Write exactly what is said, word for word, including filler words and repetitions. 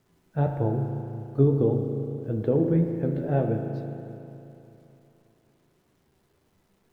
Apple, Google, Adobe and Avid.